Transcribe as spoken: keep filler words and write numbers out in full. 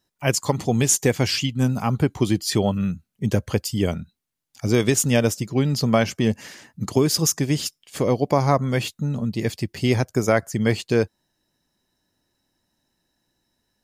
als Kompromiss der verschiedenen Ampelpositionen interpretieren. Also wir wissen ja, dass die Grünen zum Beispiel ein größeres Gewicht für Europa haben möchten und die F D P hat gesagt, sie möchte